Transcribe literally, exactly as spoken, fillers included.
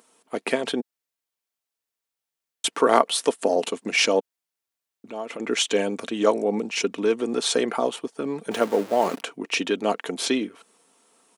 I can't. It's perhaps the fault of Michel. Not understand that a young woman should live in the same house with him and have a want which she did not conceive.